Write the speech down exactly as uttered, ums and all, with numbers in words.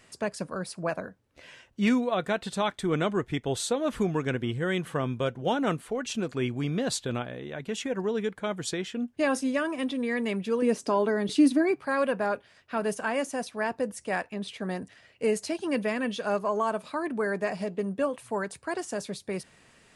aspects of Earth's weather. You uh, got to talk to a number of people, some of whom we're going to be hearing from, but one, unfortunately, we missed, and I, I guess you had a really good conversation. Yeah, it was a young engineer named Julia Stalder, and she's very proud about how this I S S RapidScat instrument is taking advantage of a lot of hardware that had been built for its predecessor space